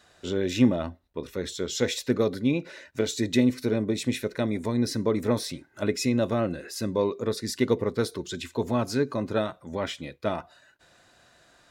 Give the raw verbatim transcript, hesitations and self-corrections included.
że zima potrwa jeszcze sześć tygodni. Wreszcie dzień, w którym byliśmy świadkami wojny symboli w Rosji. Aleksiej Nawalny, symbol rosyjskiego protestu przeciwko władzy kontra właśnie ta